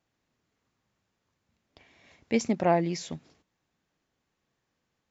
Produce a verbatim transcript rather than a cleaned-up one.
песня про алису